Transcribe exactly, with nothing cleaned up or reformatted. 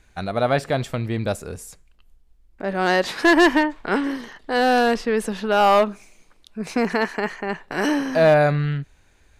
Aber da weiß ich gar nicht, von wem das ist. Weiß auch nicht. äh, ich bin so schlau. ähm,